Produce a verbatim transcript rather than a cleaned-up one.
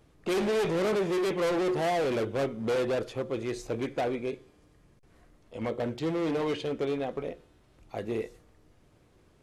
કેન્દ્રીય ધોરણે જે કંઈ પ્રયોગો થયા એ લગભગ બે હજાર છ પછી સ્થગિત આવી ગઈ. એમાં કન્ટિન્યુ ઇનોવેશન કરીને આપણે આજે